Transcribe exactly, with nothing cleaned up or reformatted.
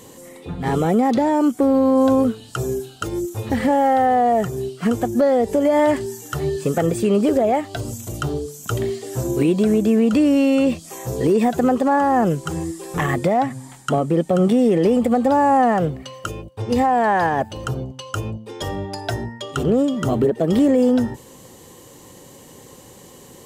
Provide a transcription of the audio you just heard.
Namanya Dampu. Haha, mantap betul ya. Simpan di sini juga ya. Widih, widih, widih. Lihat teman-teman, ada mobil penggiling teman-teman. Lihat, ini mobil penggiling.